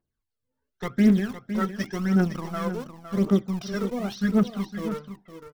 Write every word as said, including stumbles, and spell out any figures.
Capella pràcticament enrunada, però que conserva la seva estructura.